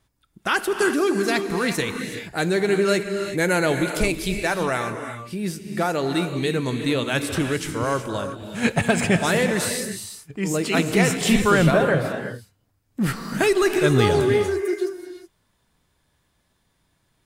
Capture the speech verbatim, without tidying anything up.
That's what they're doing with Zach Parise. And they're going to be like, no, no, no, we can't keep that around. He's got a league minimum deal. That's too rich for our blood. I, I understand. He's like, cheap, I get he's cheaper and better. better. Right? Like, there's no reason to just...